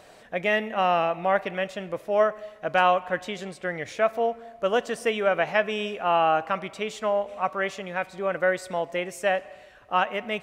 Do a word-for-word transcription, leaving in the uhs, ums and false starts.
Again, uh, Mark had mentioned before about Cartesians during your shuffle, but let's just say you have a heavy uh, computational operation you have to do on a very small data set. Uh, it makes